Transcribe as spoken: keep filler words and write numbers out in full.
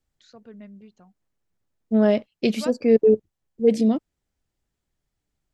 tous un peu le même but, hein. Ouais. Et Et tu sais toi, ce que... Ouais, dis-moi.